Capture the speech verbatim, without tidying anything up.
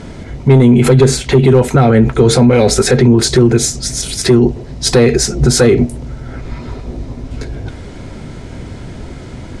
Meaning if I just take it off now and go somewhere else, the setting will still this still stay the same.